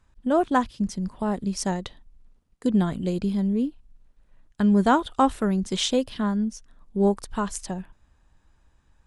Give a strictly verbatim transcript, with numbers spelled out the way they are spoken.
Lord Lackington quietly said, "Good night, Lady Henry," and without offering to shake hands, walked past her.